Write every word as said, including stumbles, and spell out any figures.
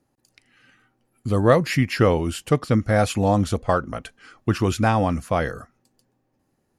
The route she chose took them past Long's apartment, which was now on fire.